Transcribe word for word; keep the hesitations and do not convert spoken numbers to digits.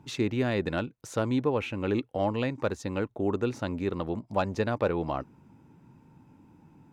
ശരിയായതിനാൽ സമീപ വർഷങ്ങളിൽ ഓൺലൈൻ പരസ്യങ്ങൾ കൂടുതൽ സങ്കീർണ്ണവും വഞ്ചനാപരവുമാണ്.